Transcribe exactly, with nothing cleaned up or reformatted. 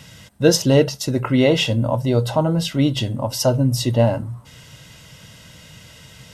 This led to the creation of the Autonomous Region of Southern Sudan.